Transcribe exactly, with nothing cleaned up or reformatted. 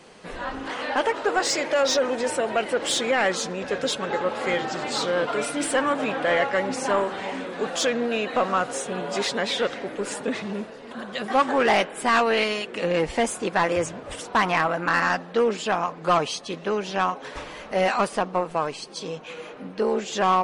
A tak to właśnie to, że ludzie są bardzo przyjaźni, to też mogę potwierdzić, że to jest niesamowite, jak oni są uczynni i pomocni gdzieś na środku pustyni. W ogóle cały festiwal jest wspaniały, ma dużo gości, dużo osobowości, dużo